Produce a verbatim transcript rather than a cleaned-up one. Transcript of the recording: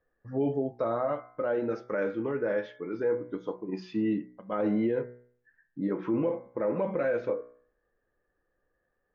Vou voltar para ir nas praias do Nordeste, por exemplo, que eu só conheci a Bahia e eu fui uma, para uma praia só.